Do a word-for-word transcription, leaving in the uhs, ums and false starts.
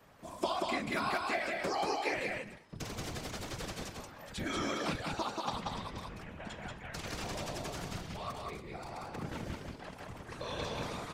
Fucking goddamn broken! Dude!